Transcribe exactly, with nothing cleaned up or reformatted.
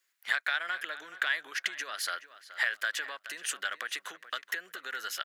ह्या कारणाक लागून कांय गोष्टी ज्यो आसात हेल्थाच्या बाबतींत सुदारपाची खूब अत्यंत गरज आसा.